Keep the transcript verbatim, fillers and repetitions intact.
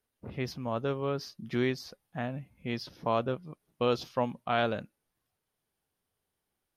His mother was Jewish and his father was from Ireland.